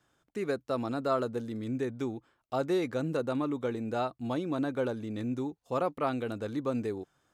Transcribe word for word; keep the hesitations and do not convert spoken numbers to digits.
ಅತ್ತಿವೆತ್ತ ಮನದಾಳದಲ್ಲಿ ಮಿಂದೆದ್ದು ಅದೇ ಗಂಧದಮಲುಗಳಿಂದ ಮೈಮನಗಳಲ್ಲಿ ನೆಂದು ಹೊರಪ್ರಾಂಗಣದಲ್ಲಿ ಬಂದೆವು.